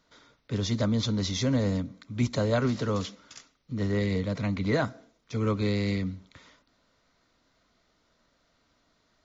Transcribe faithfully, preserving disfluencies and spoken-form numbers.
pero sí también son decisiones vistas de árbitros desde la tranquilidad. Yo creo que